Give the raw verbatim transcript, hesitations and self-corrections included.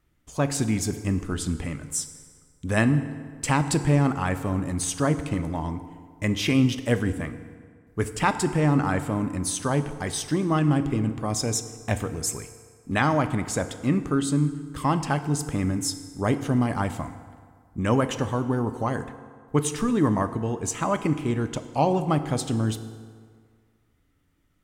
Complexities of in-person payments. Then, Tap to Pay on iPhone and Stripe came along and changed everything. With Tap to Pay on iPhone and Stripe, I streamlined my payment process effortlessly. Now I can accept in-person, contactless payments right from my iPhone. No extra hardware required. What's truly remarkable is how I can cater to all of my customers'